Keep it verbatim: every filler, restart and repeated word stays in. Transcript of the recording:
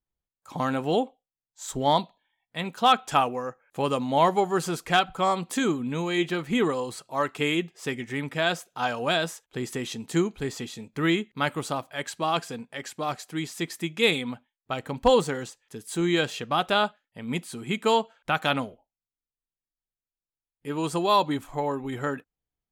Carnival, Swamp, and Clock Tower for the Marvel versus. Capcom two New Age of Heroes arcade, Sega Dreamcast, iOS, PlayStation two, PlayStation three, Microsoft Xbox, and Xbox three sixty game by composers Tetsuya Shibata and Mitsuhiko Takano. It was a while before we heard